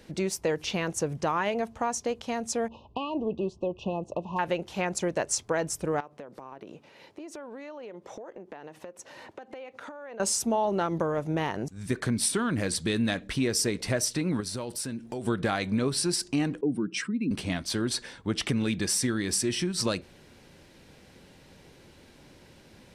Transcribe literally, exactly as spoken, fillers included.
reduce their chance of dying of prostate cancer, and reduce their chance of having cancer that spreads throughout their body. These are really important benefits, but they occur in a small number of men. The concern has been that P S A testing results in overdiagnosis and overtreating cancers, which can lead to serious issues like